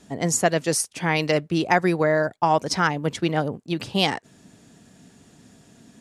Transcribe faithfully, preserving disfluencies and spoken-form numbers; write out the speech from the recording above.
instead of just trying to be everywhere all the time, which we know you can't.